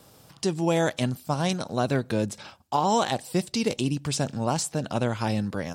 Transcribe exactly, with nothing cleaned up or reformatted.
activewear, and fine leather goods, all at fifty to eighty percent less than other high-end brands.